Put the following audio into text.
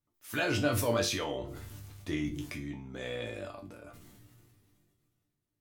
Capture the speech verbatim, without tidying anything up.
Flash d'information. T'es qu'une merde.